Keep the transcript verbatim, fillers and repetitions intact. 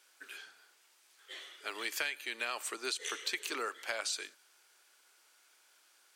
And we thank you now for this particular passage.